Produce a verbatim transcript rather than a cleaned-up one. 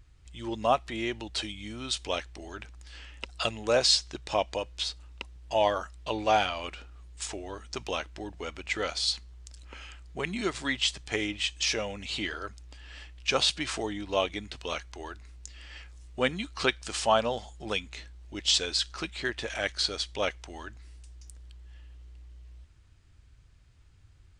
You will not be able to use Blackboard unless the pop-ups are allowed for the Blackboard web address. When you have reached the page shown here, just before you log into Blackboard, when you click the final link which says click here to access Blackboard,